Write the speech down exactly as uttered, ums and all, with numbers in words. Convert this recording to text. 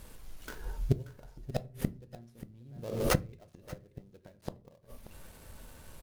Work of everything depends on me, but the way of everything depends on God.